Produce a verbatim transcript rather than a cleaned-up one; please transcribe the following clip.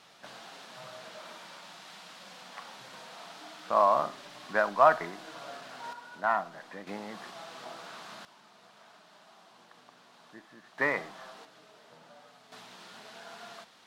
So they have got it. Now they are taking it. This is stage.